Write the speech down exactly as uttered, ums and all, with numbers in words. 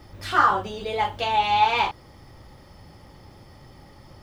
ข่าวดีเลยล่ะแก